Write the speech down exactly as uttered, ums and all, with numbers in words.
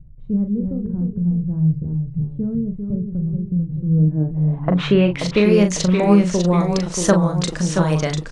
She had little constant anxiety, a curious faithfulness seemed to rule her, and she experienced a mournful want of someone to confide in.